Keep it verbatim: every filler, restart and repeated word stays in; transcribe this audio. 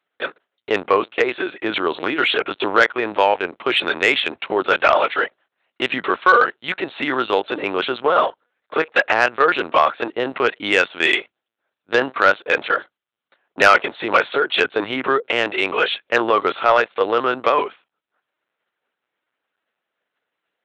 And in both cases, Israel's leadership is directly involved in pushing the nation towards idolatry. If you prefer, you can see results in English as well. Click the Add Version box and input E S V. Then press Enter. Now I can see my search hits in Hebrew and English, and Logos highlights the lemma in both.